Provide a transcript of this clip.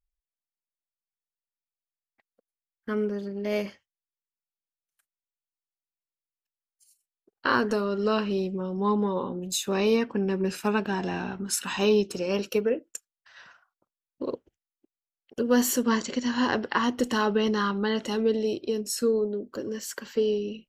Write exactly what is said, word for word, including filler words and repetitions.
الحمد لله. قاعدة والله مع ماما من شوية، كنا بنتفرج على مسرحية العيال كبرت بس. وبعد كده بقى قعدت تعبانة عمالة تعمل لي ينسون ونسكافيه.